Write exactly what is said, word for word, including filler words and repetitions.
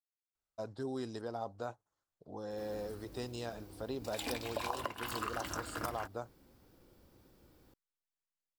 دوي اللي بيلعب ده، وفيتينيا الفريق بقى جامد، وجوين فيني اللي بيلعب في نص الملعب ده.